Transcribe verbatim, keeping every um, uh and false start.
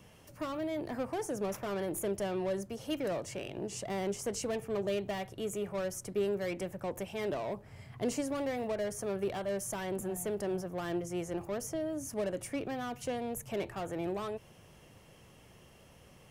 Prominent, her horse's most prominent symptom was behavioral change, and she said she went from a laid-back, easy horse to being very difficult to handle. And she's wondering, what are some of the other signs and symptoms of Lyme disease in horses? What are the treatment options? Can it cause any long